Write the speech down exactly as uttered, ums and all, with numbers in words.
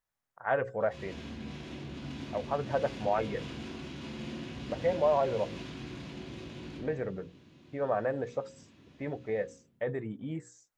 عارف هو رايح فين، او حاطط هدف معين، مكان معين عايز يروح. ميجربل فيما معناه ان الشخص في مقياس قادر يقيس